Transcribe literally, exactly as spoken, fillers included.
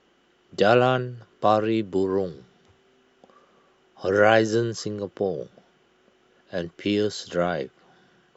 Jalan Pari Burong Horizon Singapore and Peirce Drive